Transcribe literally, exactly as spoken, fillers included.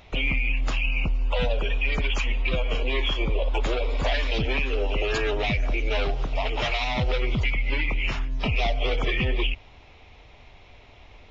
the, uh, the industry definition of what famous is, man. Like, you know, I'm gonna always be me. I'm not just the industry.